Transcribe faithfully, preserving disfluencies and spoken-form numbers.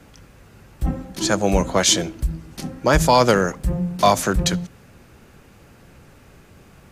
Just have one more question. My father offered to